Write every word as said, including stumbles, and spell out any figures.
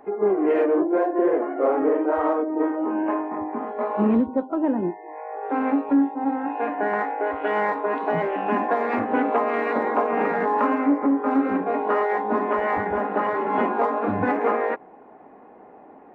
నేను చెప్పగలను.